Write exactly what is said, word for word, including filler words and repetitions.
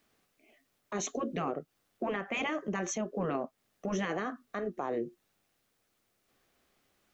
Escut d'or: una pera del seu color, posada en pal.